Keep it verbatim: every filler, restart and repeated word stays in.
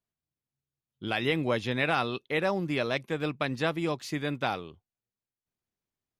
La llengua general era un dialecte del panjabi occidental.